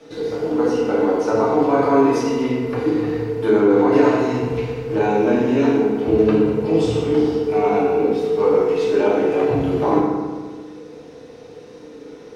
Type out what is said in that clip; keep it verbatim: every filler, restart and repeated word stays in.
Ça prend principalement de savoir, on va quand même essayer de regarder la manière dont on construit un monstre, puisque là, évidemment, de parler.